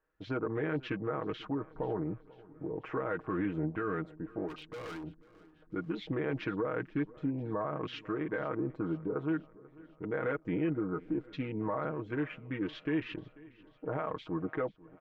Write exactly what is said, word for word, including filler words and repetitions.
is that a man should mount a swift pony, well tried for his endurance before starting, that this man should ride fifteen miles straight out into the desert, and that at the end of the fifteen miles there should be a station, a house with a couple